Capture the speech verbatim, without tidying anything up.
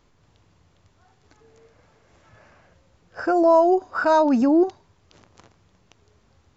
Hello, how you?